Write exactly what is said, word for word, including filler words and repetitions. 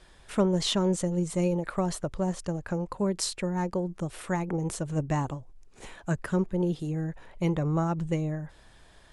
From the Champs-Élysées and across the Place de la Concorde straggled the fragments of the battle, a company here and a mob there.